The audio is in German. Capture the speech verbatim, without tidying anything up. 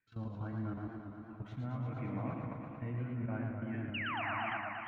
So, eine Aufnahme gemacht, eben weil wir